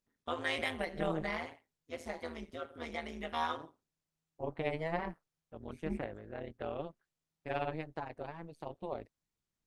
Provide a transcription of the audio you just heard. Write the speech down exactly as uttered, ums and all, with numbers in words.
Hôm nay đang bận rộn đấy, chia sẻ cho mình chút về gia đình được không? Ok nhá, tớ muốn chia sẻ về gia đình tớ. Ờ, hiện tại tớ hai mươi sáu tuổi,